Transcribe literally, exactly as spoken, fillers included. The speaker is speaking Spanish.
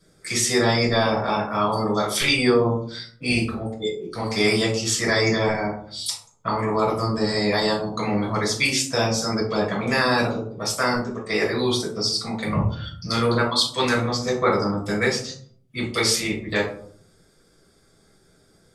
quisiera ir a, a- a un lugar frío y como que, como que ella quisiera ir a, a un lugar donde hayan como mejores vistas, donde pueda caminar bastante porque a ella le gusta, entonces como que no, no logramos ponernos de acuerdo, ¿me entendés? Y pues sí, ya,